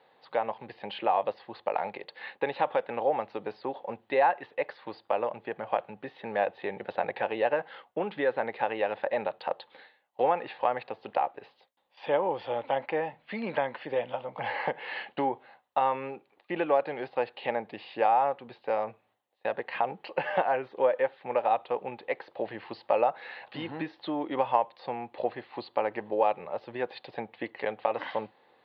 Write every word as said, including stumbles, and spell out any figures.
sogar noch ein bisschen schlauer, was Fußball angeht. Denn ich habe heute den Roman zu Besuch und der ist Ex-Fußballer und wird mir heute ein bisschen mehr erzählen über seine Karriere und wie er seine Karriere verändert hat. Roman, ich freue mich, dass du da bist. Servus, danke. Vielen Dank für die Einladung. Du, ähm, viele Leute in Österreich kennen dich ja. Du bist ja sehr bekannt als O R F-Moderator und Ex-Profifußballer. Wie mhm. bist du überhaupt zum Profifußballer geworden? Also wie hat sich das entwickelt? War das so ein